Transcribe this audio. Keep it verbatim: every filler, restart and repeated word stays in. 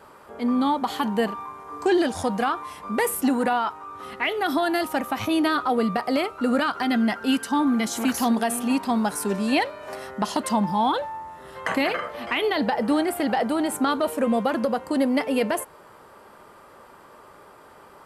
إنه بحضر كل الخضرة بس الوراق. عندنا هون الفرفحينة أو البقلة، الوراق أنا منقيتهم منشفيتهم غسليتهم مغسولين، بحطهم هون. اوكي، عندنا البقدونس، البقدونس ما بفرمه برضه، بكون منقية بس